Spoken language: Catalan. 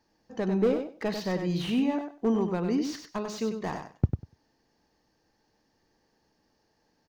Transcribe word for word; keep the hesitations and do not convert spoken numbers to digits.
també que s'erigia un obelisc a la ciutat.